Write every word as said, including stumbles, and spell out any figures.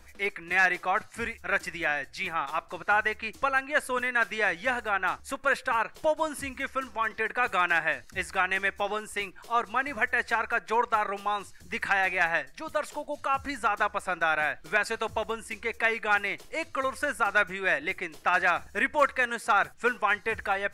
एक नया रिकॉर्ड फिर रच दिया है। जी हाँ, आपको बता दें कि पलंगिया सोने ना दिया यह गाना सुपरस्टार पवन सिंह की फिल्म वांटेड का गाना है। इस गाने में पवन सिंह और मणि भट्टाचार्य का जोरदार रोमांस दिखाया गया है, जो दर्शकों को काफी ज्यादा पसंद आ रहा है। वैसे तो पवन सिंह के कई गाने एक करोड़ से ज्यादा व्यू है, लेकिन ताजा रिपोर्ट के अनुसार फिल्म वांटेड का यह